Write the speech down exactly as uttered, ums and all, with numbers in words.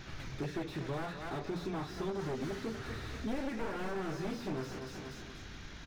efetivar a consumação do delito e liberar as vítimas